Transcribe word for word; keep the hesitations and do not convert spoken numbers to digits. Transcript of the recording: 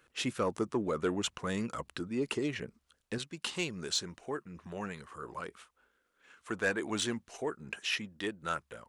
She felt that the weather was playing up to the occasion, as became this important morning of her life. For that it was important she did not doubt.